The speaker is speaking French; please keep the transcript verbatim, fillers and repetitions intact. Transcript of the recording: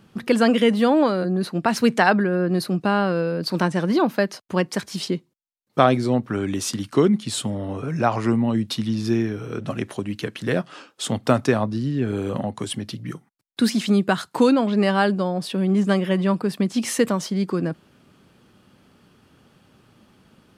Quels ingrédients euh, ne sont pas souhaitables, euh, ne sont pas euh, sont interdits en fait pour être certifiés? Par exemple, les silicones, qui sont largement utilisés dans les produits capillaires, sont interdits en cosmétiques bio. Tout ce qui finit par cône, en général, dans, sur une liste d'ingrédients cosmétiques, c'est un silicone.